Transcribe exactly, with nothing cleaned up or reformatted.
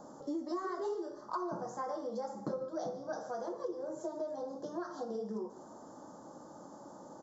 Yeah, then you all of a sudden you just don't do any work for them, you don't send them anything, what can they do?